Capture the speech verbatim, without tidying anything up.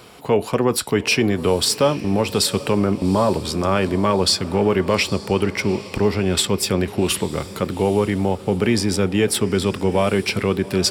koja u Hrvatskoj čini dosta. Možda se o tome malo zna ili malo se govori baš na području pružanja socijalnih usluga. Kad govorimo o brizi za djecu bez odgovarajuće roditeljske